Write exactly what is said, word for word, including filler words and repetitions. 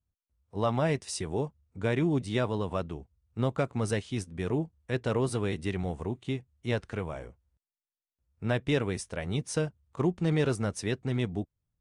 Ломает всего, горю у дьявола в аду, но как мазохист беру это розовое дерьмо в руки и открываю. На первой странице крупными разноцветными буквами